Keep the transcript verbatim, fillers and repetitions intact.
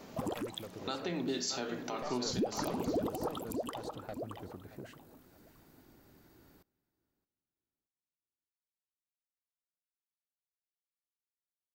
Nothing beats having tacos in the summer. This has to happen due to diffusion.